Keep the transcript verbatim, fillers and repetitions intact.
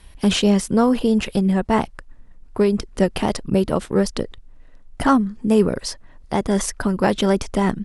and she has no hinge in her back," grinned the cat made of worsted. "Come, neighbors, let us congratulate them."